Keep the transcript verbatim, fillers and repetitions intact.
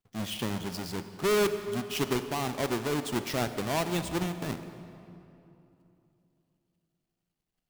these changes? Is it good? Should they find other ways to attract an audience? What do you think?